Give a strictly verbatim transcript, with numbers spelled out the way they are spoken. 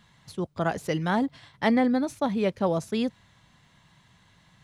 سوق رأس المال أن المنصة هي كوسيط